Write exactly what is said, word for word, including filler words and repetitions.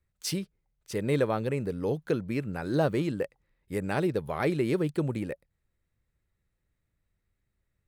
ச்சீ! சென்னைல வாங்குன இந்த லோக்கல் பீர் நல்லாவே இல்ல, என்னால இத வாயிலயே வைக்க முடியல.